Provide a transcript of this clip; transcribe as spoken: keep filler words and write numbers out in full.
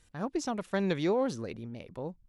I hope he's not a friend of yours, Lady Mabel.